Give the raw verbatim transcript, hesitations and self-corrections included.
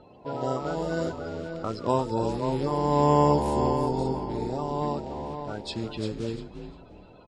از آزادی ها فرو بیاد هرچی که بگی